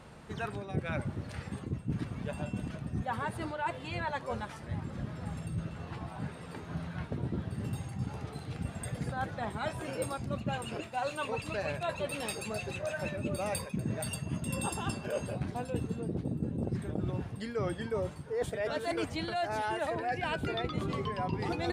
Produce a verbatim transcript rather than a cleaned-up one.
इधर बोला घर यहाँ से मुराद ये वाला कोना साथ है हर चीज़ मतलब का गल ना मतलब का करना हेलो जिलो जिलो जिलो ये जिलो जिलो जिलो